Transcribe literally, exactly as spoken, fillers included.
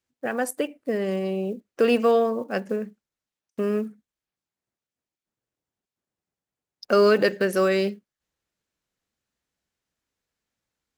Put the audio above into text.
Ramasteak rồi Tulivo à, tu ừm. Ừ, đợt vừa rồi